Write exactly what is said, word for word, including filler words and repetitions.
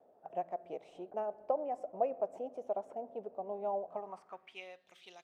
raka piersi. Natomiast moi pacjenci coraz chętniej wykonują kolonoskopię profilaktykę.